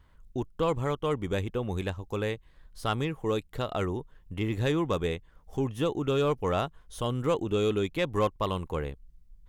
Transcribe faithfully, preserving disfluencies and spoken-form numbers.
উত্তৰ ভাৰতৰ বিবাহিত মহিলাসকলে স্বামীৰ সুৰক্ষা আৰু দীৰ্ঘায়ুৰ বাবে সূৰ্য উদয়ৰ পৰা চন্দ্ৰ উদয়লৈকে ব্ৰত পালন কৰে।